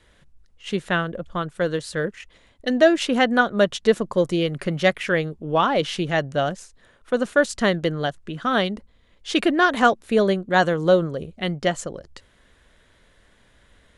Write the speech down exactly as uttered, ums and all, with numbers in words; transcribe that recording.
she found upon further search, and though she had not much difficulty in conjecturing why she had thus, for the first time, been left behind, she could not help feeling rather lonely and desolate.